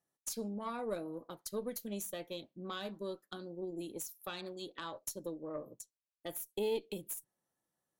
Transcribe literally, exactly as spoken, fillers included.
Tomorrow, October twenty-second, my book, Unruly, is finally out to the world. That's it. It's